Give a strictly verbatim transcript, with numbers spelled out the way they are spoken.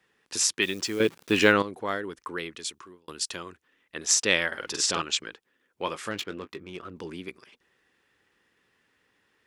to spit into it?" the general inquired with grave disapproval in his tone, and a stare of astonishment, while the Frenchman looked at me unbelievingly.